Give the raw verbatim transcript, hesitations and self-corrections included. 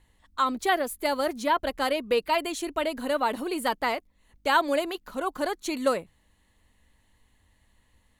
आमच्या रस्त्यावर ज्या प्रकारे बेकायदेशीरपणे घरं वाढवली जातायत त्यामुळे मी खरोखरच चिडलोय.